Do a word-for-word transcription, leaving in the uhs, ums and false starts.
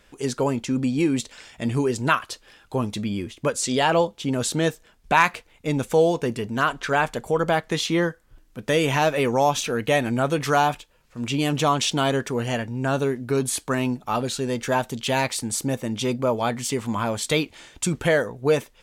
is going to be used and who is not going to be used. But Seattle, Geno Smith, back in the fold. They did not draft a quarterback this year, but they have a roster, again, another draft from G M John Schneider to had another good spring. Obviously, they drafted Jackson Smith and Jigba, wide receiver from Ohio State, to pair with